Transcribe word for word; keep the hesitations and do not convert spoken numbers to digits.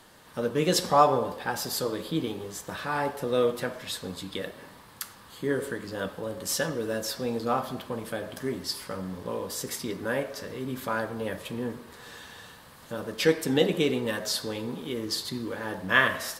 Now, the biggest problem with passive solar heating is the high to low temperature swings you get. Here, for example, in December, that swing is often twenty-five degrees, from a low of sixty at night to eighty-five in the afternoon. Now, the trick to mitigating that swing is to add mast